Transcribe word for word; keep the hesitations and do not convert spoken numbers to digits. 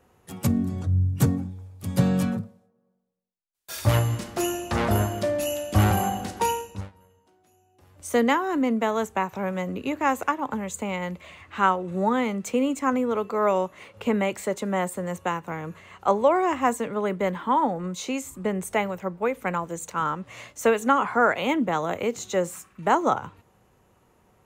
So now I'm in Bella's bathroom, and you guys, I don't understand how one teeny tiny little girl can make such a mess in this bathroom. Alora hasn't really been home. She's been staying with her boyfriend all this time. So it's not her and Bella, it's just Bella.